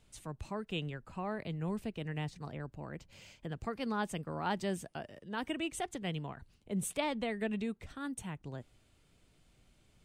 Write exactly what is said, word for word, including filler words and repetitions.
for parking your car in Norfolk International Airport, and the parking lots and garages uh, not going to be accepted anymore. Instead, they're going to do contactless.